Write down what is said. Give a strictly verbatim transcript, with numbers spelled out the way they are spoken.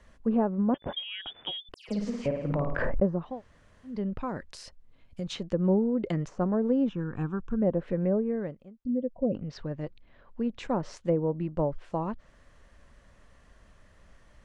We have much of the book as a whole and in parts, and should the mood and summer leisure ever permit a familiar and intimate acquaintance with it, we trust they will be both thought